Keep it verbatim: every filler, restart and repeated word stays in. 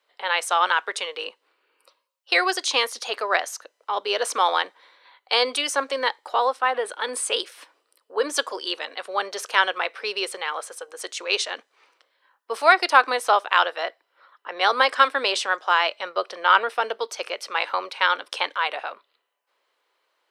and I saw an opportunity. Here was a chance to take a risk, albeit a small one, and do something that qualified as unsafe, whimsical even, if one discounted my previous analysis of the situation. Before I could talk myself out of it, I mailed my confirmation reply and booked a non-refundable ticket to my hometown of Kent, Idaho.